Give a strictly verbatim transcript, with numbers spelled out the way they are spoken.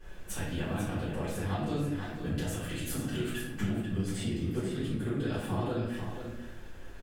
Zeig jemals mal die beuste Hand an, wenn das auf dich zutrifft. Du wirst hier die wirklichen Gründe erfahren.